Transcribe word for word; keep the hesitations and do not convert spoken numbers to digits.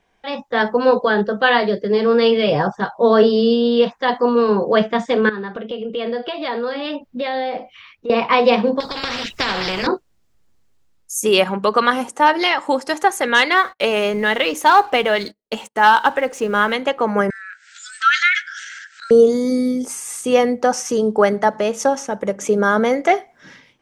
Está como cuánto para yo tener una idea, o sea, hoy está como, o esta semana, porque entiendo que ya no es, ya, ya allá es un poco más estable, ¿no? Sí, es un poco más estable. Justo esta semana eh, no he revisado, pero el- está aproximadamente como en mil ciento cincuenta pesos aproximadamente.